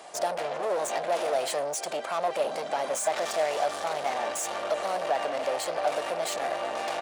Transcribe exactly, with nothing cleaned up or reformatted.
under rules and regulations to be promulgated by the Secretary of Finance, upon recommendation of the Commissioner.